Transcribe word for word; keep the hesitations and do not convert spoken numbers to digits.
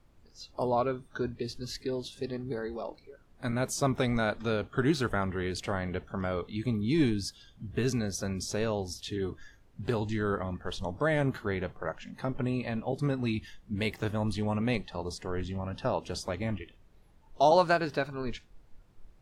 It's a lot of good business skills fit in very well here. And that's something that the Producer Foundry is trying to promote. You can use business and sales to build your own personal brand, create a production company, and ultimately make the films you want to make, tell the stories you want to tell, just like Angie did. All of that is definitely true.